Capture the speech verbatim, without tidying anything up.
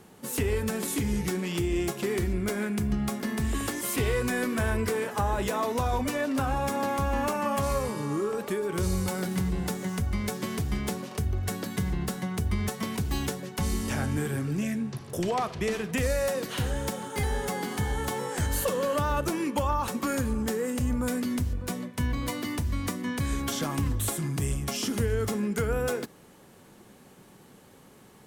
Seni süygüm ekenmin, seni мәңгі аяулаумен өтеріммін. Тәңірімнен қуат берді, сұрадым бақ білмеймін. Жан түсінбей жүрегімді